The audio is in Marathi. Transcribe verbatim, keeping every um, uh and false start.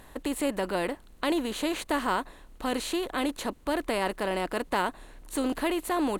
मातीचे दगड आणि विशेषतः फरशी आणि छप्पर तयार करण्याकरता चुनखडीचा मोठा